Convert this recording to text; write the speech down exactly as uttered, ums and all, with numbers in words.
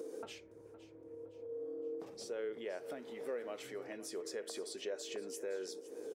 So yeah, thank you very much for your hints, your tips, your suggestions. There's